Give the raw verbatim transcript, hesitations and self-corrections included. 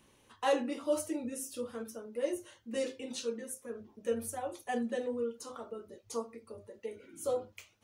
I'll be hosting these two handsome guys. They'll introduce them themselves and then we'll talk about the topic of the day. So